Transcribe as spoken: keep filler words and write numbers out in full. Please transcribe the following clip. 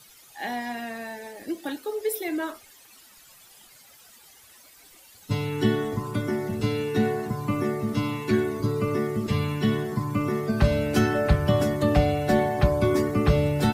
آه نقول لكم بسلامه.